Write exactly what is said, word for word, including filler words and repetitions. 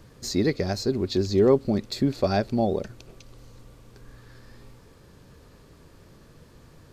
acetic acid, which is zero point two five molar.